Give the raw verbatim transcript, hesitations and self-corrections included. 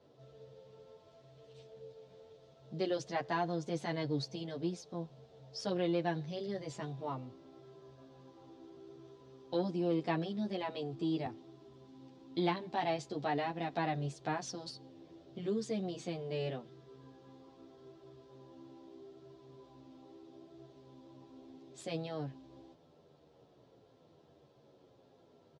De los tratados de San Agustín Obispo sobre el Evangelio de San Juan. Odio el camino de la mentira. Lámpara es tu palabra para mis pasos, luz en mi sendero. Señor,